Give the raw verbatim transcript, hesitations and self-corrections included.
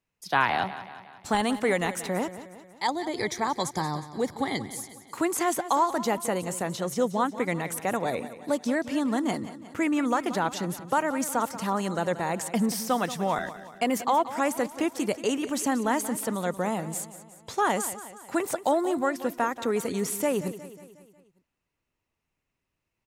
style. Planning for your next trip? Elevate your travel style with Quince. Quince has all the jet-setting essentials you'll want for your next getaway, like European linen, premium luggage options, buttery soft Italian leather bags, and so much more. And is all priced at fifty to eighty percent less than similar brands. Plus, Quince only works with factories that use safe and